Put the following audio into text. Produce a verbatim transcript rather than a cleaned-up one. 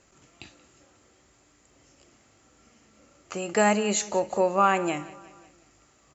ты горишь коко ваня